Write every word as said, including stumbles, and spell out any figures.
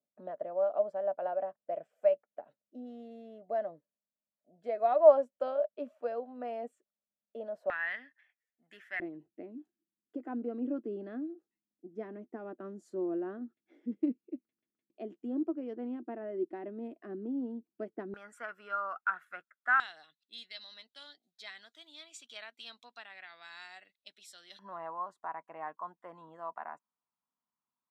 me atrevo a usar la palabra perfecta. Y bueno, llegó agosto y fue un mes inusual, diferente, que cambió mi rutina. Ya no estaba tan sola. El tiempo que yo tenía para dedicarme a mí, pues también se vio afectada. Y de momento ya no tenía ni siquiera tiempo para grabar episodios nuevos, para crear contenido, para